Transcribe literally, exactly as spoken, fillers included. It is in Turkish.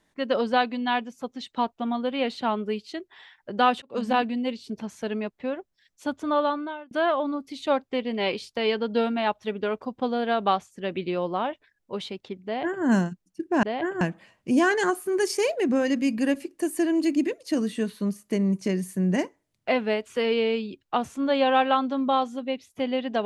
de özel günlerde satış patlamaları yaşandığı için daha çok Hı hı. özel günler için tasarım yapıyorum. Satın alanlar da onu tişörtlerine işte ya da dövme yaptırabiliyor, kopalara bastırabiliyorlar o şekilde Ha, süper. de. Yani aslında şey mi böyle bir grafik tasarımcı gibi mi çalışıyorsun sitenin içerisinde? Evet, e, aslında yararlandığım bazı web siteleri de